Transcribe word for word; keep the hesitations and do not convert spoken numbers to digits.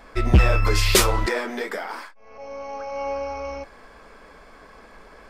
It never shown, damn nigga.